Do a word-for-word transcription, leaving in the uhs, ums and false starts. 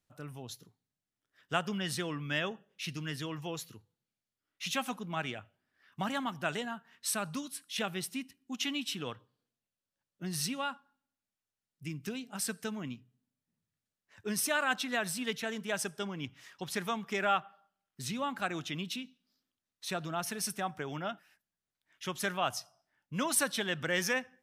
Tatăl vostru, la Dumnezeul meu și Dumnezeul vostru. Și ce a făcut Maria? Maria Magdalena s-a dus și a vestit ucenicilor în ziua dintâi a săptămânii. În seara aceleași zile, cea dintâi a săptămânii, observăm că era ziua în care ucenicii se adunaseră să stea împreună și observați, nu să celebreze